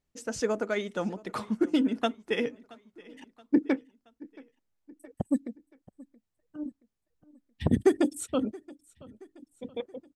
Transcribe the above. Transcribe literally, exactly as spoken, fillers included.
した仕事がいいと思って公務員になってそう